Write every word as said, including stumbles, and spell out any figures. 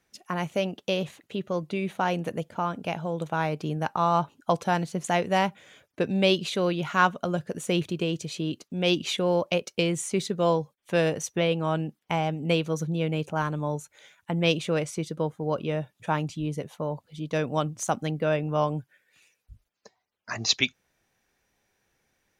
And I think if people do find that they can't get hold of iodine, there are alternatives out there, but make sure you have a look at the safety data sheet. Make sure it is suitable for spraying on um, navels of neonatal animals, and make sure it's suitable for what you're trying to use it for, because you don't want something going wrong. And speak